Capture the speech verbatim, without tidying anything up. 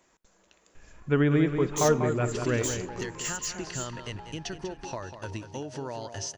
The relief was hardly less great. Their cats become an integral part of the overall aesthetic.